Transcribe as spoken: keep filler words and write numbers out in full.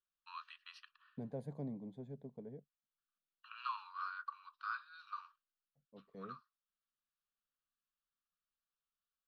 o es difícil. ¿No entraste con ningún socio a tu colegio? No, eh, como tal, no, Ok. ninguno.